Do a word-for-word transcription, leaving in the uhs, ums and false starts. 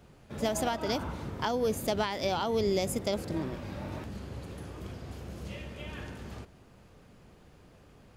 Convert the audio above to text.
سبعة آلاف أو سبعة أو ستة آلاف وثمانمائة.